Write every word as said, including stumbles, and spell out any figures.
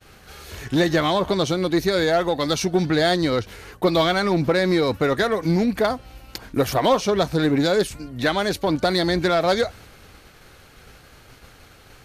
Les llamamos cuando son noticias de algo, cuando es su cumpleaños, cuando ganan un premio, pero claro, nunca los famosos, las celebridades, llaman espontáneamente a la radio